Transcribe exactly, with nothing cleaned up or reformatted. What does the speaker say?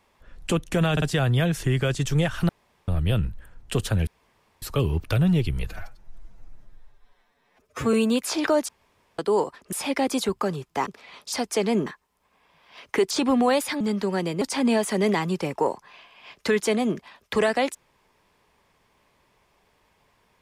쫓겨나지 아니할 세 가지 중에 하나 하면 쫓아낼 수가 없다는 얘기입니다. 부인이 칠거지도 세 가지 조건이 있다. 첫째는 그 치부모에 상는 동안에는 쫓아내어서는 아니 되고, 둘째는 돌아갈